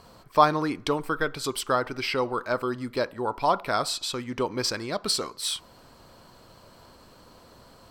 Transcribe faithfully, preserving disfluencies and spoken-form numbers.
Finally, don't forget to subscribe to the show wherever you get your podcasts so you don't miss any episodes.